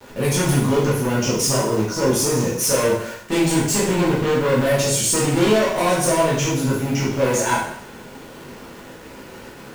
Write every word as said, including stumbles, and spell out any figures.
And in terms of goal differential, it's not really close, is it? So things are tipping in the favor of Manchester City. They are odds on in terms of the future plays at